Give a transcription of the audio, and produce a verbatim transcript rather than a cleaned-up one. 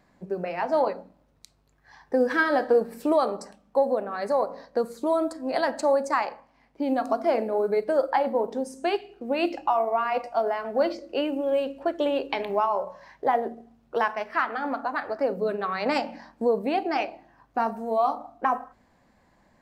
từ bé rồi. Thứ hai là từ fluent, cô vừa nói rồi, từ fluent nghĩa là trôi chảy, thì nó có thể nối với từ able to speak, read or write a language easily, quickly and well, là là cái khả năng mà các bạn có thể vừa nói này, vừa viết này và vừa đọc